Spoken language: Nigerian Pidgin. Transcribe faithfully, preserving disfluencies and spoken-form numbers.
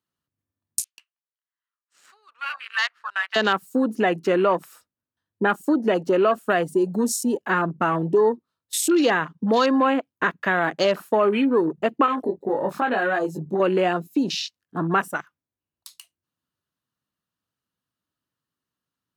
Food wey we like for naija na food like jollof, na food like jollof rice, egusi and poundo, suya, moi-moi, akara, efo riro, ekpankukwo, ofada rice, bole and fish and masa.